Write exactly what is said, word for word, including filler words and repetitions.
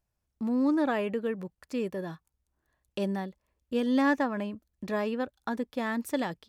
മൂന്ന് റൈഡുകൾ ബുക്ക് ചെയ്തതാ, എന്നാൽ എല്ലാ തവണയും ഡ്രൈവർ അത് ക്യാൻസൽ ആക്കി.